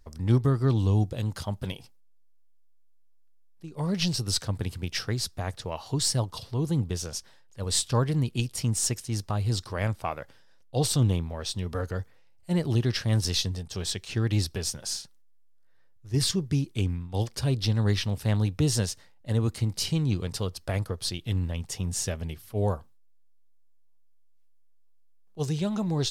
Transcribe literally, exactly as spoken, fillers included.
of Neuberger, Loeb and Company. The origins of this company can be traced back to a wholesale clothing business that was started in the eighteen sixties by his grandfather, also named Morris Neuberger, and it later transitioned into a securities business. This would be a multi-generational family business, and it would continue until its bankruptcy in nineteen seventy-four. Well, the younger Morris